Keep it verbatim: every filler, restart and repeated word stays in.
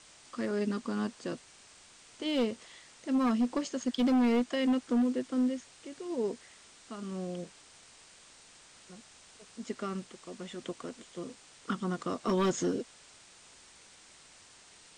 通えなくなっちゃって、で、まあ、引っ越した先でもやりたいなと思ってたんですけど、あの、時間とか場所とかちょっとなかなか合わず、